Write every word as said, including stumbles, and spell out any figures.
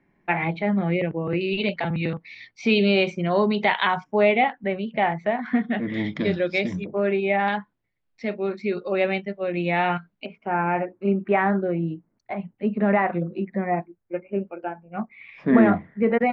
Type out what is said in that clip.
Para echar no, yo no puedo vivir. En cambio, si mi vecino vomita afuera de mi casa, yo Nunca, creo que sí. sí podría, se, pu- sí, obviamente podría estar limpiando y eh, ignorarlo, ignorarlo, lo que es importante, ¿no? Sí, Bueno, yo te tengo